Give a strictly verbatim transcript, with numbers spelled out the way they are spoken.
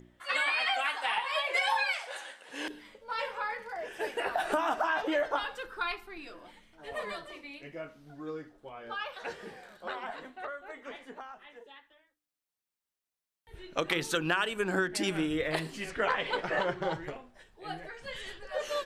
No, I thought that. I knew it! My heart hurts right now. You're about to cry for you. Oh, it's a real T V. It got really quiet. My heart. Perfectly dropped it. Okay, so not even her T V, and she's crying. Well, at first I did that.